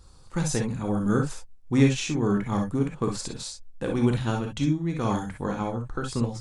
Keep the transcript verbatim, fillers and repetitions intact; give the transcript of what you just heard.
Pressing our mirth, we assured our good hostess that we would have a due regard for our personal